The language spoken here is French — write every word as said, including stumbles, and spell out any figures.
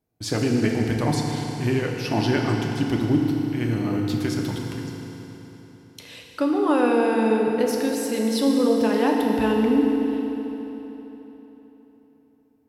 servir de mes compétences et changer un tout petit peu de route et euh, quitter cette entreprise. Comment euh, est-ce que ces missions de volontariat t'ont permis